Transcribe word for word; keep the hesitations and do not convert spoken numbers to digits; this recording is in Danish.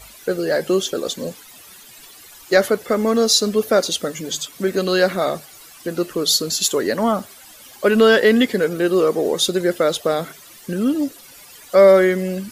hvad ved jeg, dødsfald og sådan noget. Jeg er for et par måneder siden blevet førtidspensionist, hvilket er noget, jeg har ventet på siden sidste år i januar. Og det er noget, jeg endelig kan nå den lettet op over, så det vil jeg faktisk bare nyde nu. Og øhm,